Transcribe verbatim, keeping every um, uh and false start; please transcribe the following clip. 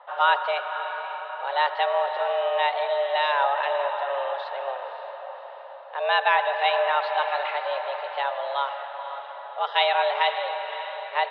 قاته ولا تموتن إلا وأنتم مسلمون. أما بعد، فإن أصدق الحديث كتاب الله، وخير الهدي